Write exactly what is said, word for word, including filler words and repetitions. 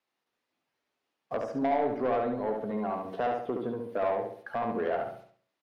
A small drilling opening on Castleton Fell, Cumbria.